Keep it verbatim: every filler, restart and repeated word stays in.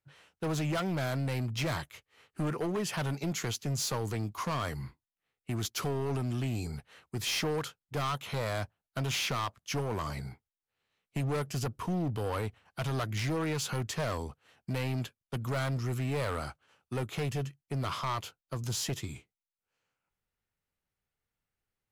there was a young man named Jack who had always had an interest in solving crime. He was tall and lean, with short, dark hair and a sharp jawline. He worked as a pool boy at a luxurious hotel named the Grand Riviera, located in the heart of the city.